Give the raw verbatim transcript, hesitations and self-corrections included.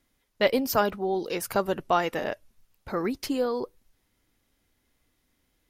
The inside wall is covered by the parietal